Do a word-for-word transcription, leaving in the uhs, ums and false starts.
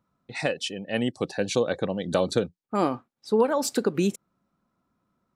hedge in any potential economic downturn. Huh. So what else took a beat?